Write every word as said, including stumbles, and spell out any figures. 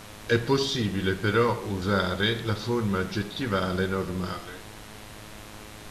È possibile però usare la forma aggettivale normale.